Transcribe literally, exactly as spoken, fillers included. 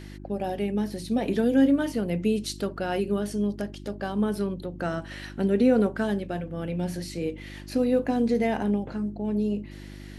来られますし、まあ、いろいろありますよね。ビーチとか、イグアスの滝とか、アマゾンとか、あのリオのカーニバルもありますし、そういう感じであの観光に